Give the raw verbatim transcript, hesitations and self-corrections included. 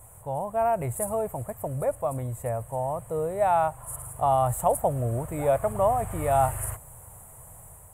có gara để xe hơi, phòng khách, phòng bếp và mình sẽ có tới uh, uh, sáu phòng ngủ. Thì uh, trong đó thì uh,